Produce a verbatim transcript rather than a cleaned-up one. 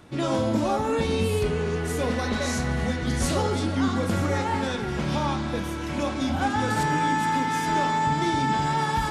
No worries. So I left when you told you you were pregnant, heartless. Not even your screams could stop me.